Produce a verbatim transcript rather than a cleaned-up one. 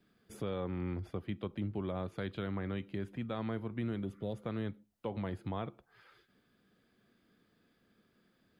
Să, să fii tot timpul la, să ai cele mai noi chestii, dar am mai vorbit noi despre asta, nu e tocmai smart.